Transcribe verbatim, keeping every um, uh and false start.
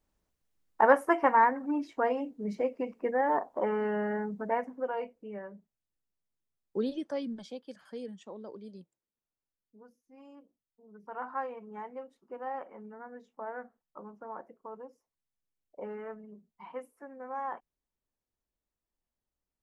بس كان عندي شوية مشاكل كده، آه، كنت عايزة اخد رأيك فيها. قولي لي طيب، مشاكل خير ان شاء الله، قولي لي. بصي، بصراحة يعني عندي مشكلة ان انا مش بعرف انظم وقتي خالص. آم، بحس ان انا